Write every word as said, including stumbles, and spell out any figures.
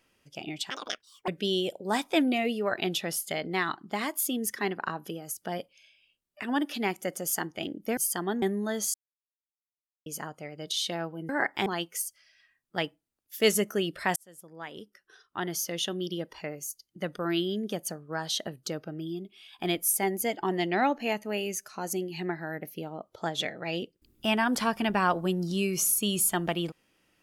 at your child would be let them know you are interested. Now, that seems kind of obvious, but I want to connect it to something. There's someone endless out there that show when there are likes, like physically presses like on a social media post, the brain gets a rush of dopamine and it sends it on the neural pathways, causing him or her to feel pleasure, right? And I'm talking about when you see somebody